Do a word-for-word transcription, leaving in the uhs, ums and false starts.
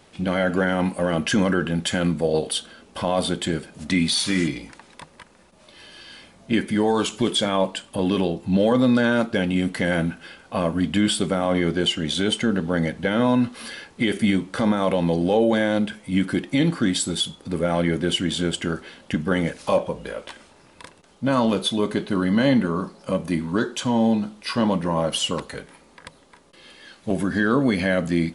Diagram around two hundred ten volts, positive D C. If yours puts out a little more than that, then you can uh, reduce the value of this resistor to bring it down. If you come out on the low end, you could increase this, the value of this resistor to bring it up a bit. Now let's look at the remainder of the Ricktone Tremodrive circuit. Over here we have the